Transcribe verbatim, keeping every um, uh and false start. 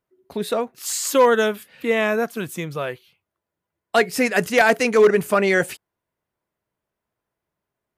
Clouseau? Sort of. Yeah, that's what it seems like. Like, see, yeah, I think it would have been funnier if